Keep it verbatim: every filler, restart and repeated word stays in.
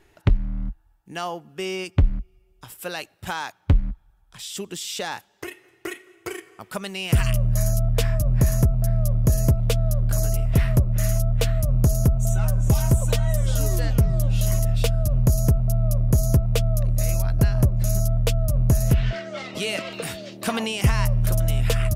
No big, I feel like Pac. I shoot a shot. I'm coming in hot. Coming in hot. Shoot that. Shoot that shot. Hey, why not? Yeah, coming in hot. Coming in hot.